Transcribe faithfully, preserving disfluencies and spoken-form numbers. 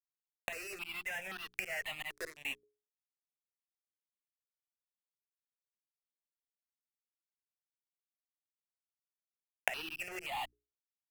मेरे दिमाग में लेते रहा था, मैं तो नहीं। लेकिन वो याद